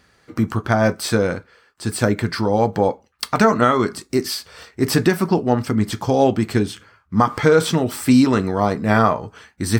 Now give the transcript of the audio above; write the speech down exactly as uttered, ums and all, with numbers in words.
be prepared to to take a draw, but I don't know. It's it's it's a difficult one for me to call because my personal feeling right now is if